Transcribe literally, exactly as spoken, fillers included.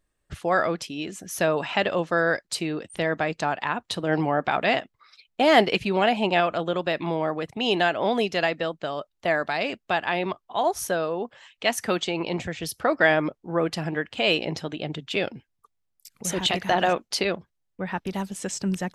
for O Ts. So head over to Therabyte dot app to learn more about it. And if you want to hang out a little bit more with me, not only did I build the Therabyte, but I'm also guest coaching in Trish's program, Road to one hundred K, until the end of June. We're so check that out too. We're happy to have a systems